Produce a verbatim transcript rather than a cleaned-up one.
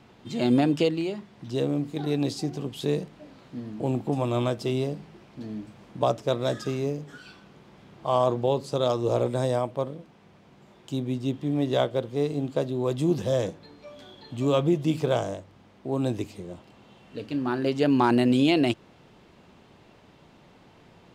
JMM के लिए JMM के लिए निश्चित रूप से उनको मनाना चाहिए, बात करना चाहिए। और बहुत सारा उदाहरण है यहाँ पर कि बीजेपी में जा कर के इनका जो वजूद है, जो अभी दिख रहा है, वो नहीं दिखेगा। लेकिन मान लीजिए माननीय नहीं